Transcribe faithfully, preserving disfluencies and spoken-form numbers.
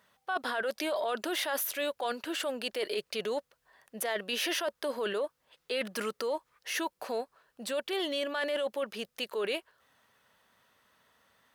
বা ভারতীয় অর্ধশাস্ত্রীয় কণ্ঠসঙ্গীতের একটি রূপ, যার বিশেষত্ব হল এর দ্রুত, সূক্ষ্ম, জটিল নির্মাণের ওপর ভিত্তি করে